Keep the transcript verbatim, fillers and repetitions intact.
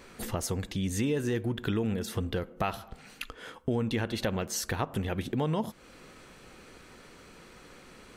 Fassung, die sehr, sehr gut gelungen ist von Dirk Bach. Und die hatte ich damals gehabt und die habe ich immer noch.